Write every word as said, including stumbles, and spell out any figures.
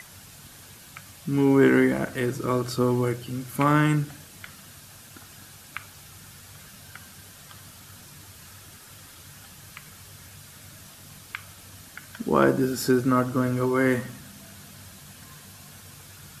Move area is also working fine. Why this is not going away?